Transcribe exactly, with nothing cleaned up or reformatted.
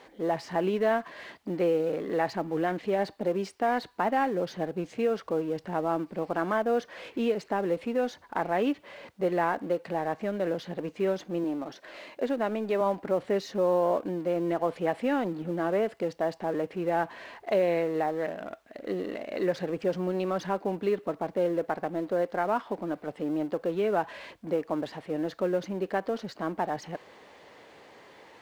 la salida de las ambulancias previstas para los servicios que hoy estaban programados y establecidos a raíz de la declaración de los servicios mínimos. Eso también lleva a un proceso de negociación y una vez que está establecida eh, la, los servicios mínimos a cumplir por parte del Departamento de Trabajo con el procedimiento que lleva de conversaciones con los sindicatos, están para ser